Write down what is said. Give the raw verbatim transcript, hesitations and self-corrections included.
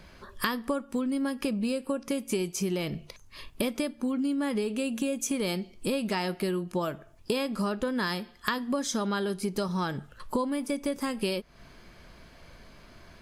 আকবর পূর্ণিমাকে বিয়ে করতে চেয়েছিলেন। এতে পূর্ণিমা রেগে গিয়েছিলেন এই গায়কের উপর। এ ঘটনায় আকবর সমালোচিত হন, কমে যেতে থাকে